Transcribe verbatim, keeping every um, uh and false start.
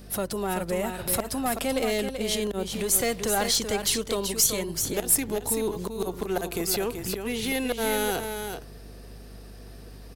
Fatouma Arbert, Fatouma, quelle est l'origine de cette architecture tombouctienne? Merci beaucoup pour la question. L'origine